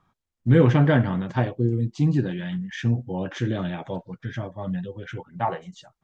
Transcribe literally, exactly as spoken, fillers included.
没有上战场呢，他也会因为经济的原因，生活质量呀，包括智商方面都会受很大的影响。